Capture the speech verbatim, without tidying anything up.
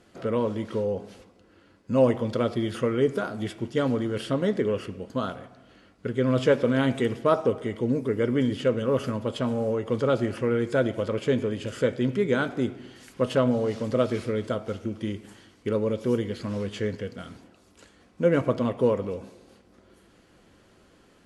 Però dico, no ai contratti di solidarietà, discutiamo diversamente cosa si può fare, perché non accetto neanche il fatto che comunque Garbini dice, bene, allora se non facciamo i contratti di solidarietà di quattrocentodiciassette impiegati, facciamo i contratti di solidarietà per tutti i lavoratori che sono novecento e tanti. Noi abbiamo fatto un accordo